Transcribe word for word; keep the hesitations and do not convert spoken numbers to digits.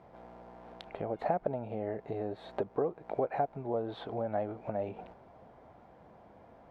Okay, what's happening here is the bro what happened was when I when I